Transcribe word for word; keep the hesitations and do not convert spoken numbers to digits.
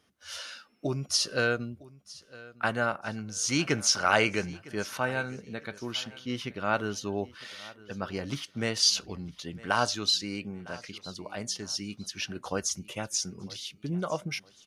und, ähm, einer einem Segensreigen. Wir feiern in der katholischen Kirche gerade so äh, Maria Lichtmess und den Blasiussegen. Da kriegt man so Einzelsegen zwischen gekreuzten Kerzen. Und ich bin auf dem